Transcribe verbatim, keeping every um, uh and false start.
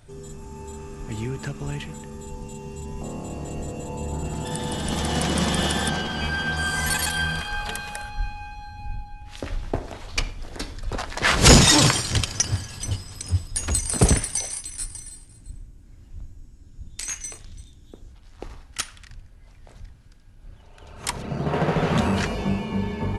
Are you a double agent?